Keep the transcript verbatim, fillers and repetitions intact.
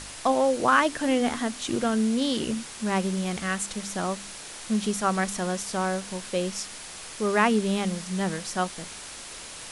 Oh, why couldn't it have chewed on me? Raggedy Ann asked herself when she saw Marcella's sorrowful face, for Raggedy Ann was never selfish.